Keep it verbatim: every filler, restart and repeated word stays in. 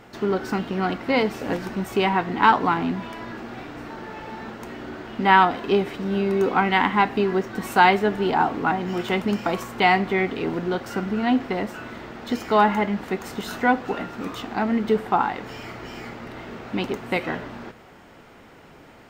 This would look something like this. As you can see, I have an outline. Now, if you are not happy with the size of the outline, which I think by standard it would look something like this, just go ahead and fix your stroke width, which I'm going to do five. Make it thicker.